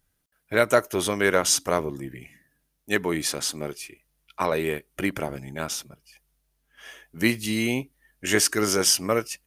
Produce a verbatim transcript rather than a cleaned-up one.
Hľa takto zomiera spravodlivý. Nebojí sa smrti, ale je pripravený na smrť. Vidí, že skrze smrť